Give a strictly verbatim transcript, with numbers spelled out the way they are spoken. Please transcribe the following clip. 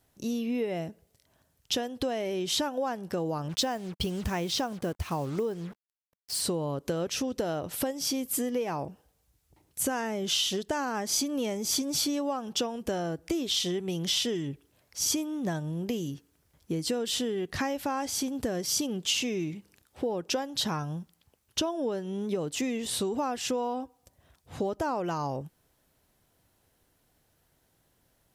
一月，针对上万个网站平台上的讨论所得出的分析资料，在十大新年新希望中的第十名是新能力，也就是开发新的兴趣或专长。中文有句俗话说，活到老。